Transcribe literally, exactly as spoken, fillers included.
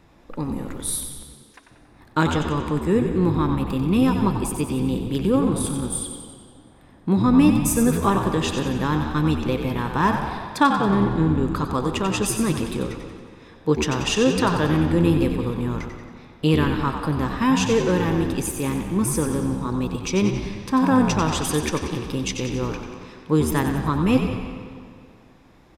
umuyoruz. Acaba bugün Muhammed'in ne yapmak istediğini biliyor musunuz? Muhammed sınıf arkadaşlarından Hamid'le beraber Tahran'ın ünlü kapalı çarşısına gidiyor. Bu çarşı Tahran'ın güneyinde bulunuyor. İran hakkında her şeyi öğrenmek isteyen Mısırlı Muhammed için Tahran çarşısı çok ilginç geliyor. Bu yüzden Muhammed